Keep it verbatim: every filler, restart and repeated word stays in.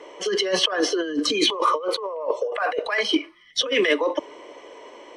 之间算是技术合作伙伴的关系，所以美国不